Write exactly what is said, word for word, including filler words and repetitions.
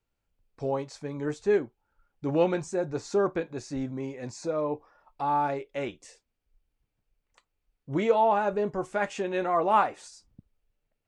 Points fingers too. The woman said, the serpent deceived me, and so I ate. We all have imperfection in our lives.